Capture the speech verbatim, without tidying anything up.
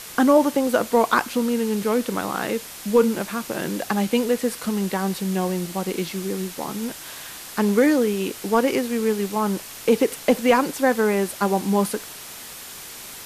And all the things that have brought actual meaning and joy to my life wouldn't have happened. And I think this is coming down to knowing what it is you really want. And really, what it is we really want, if it's if the answer ever is, I want more success,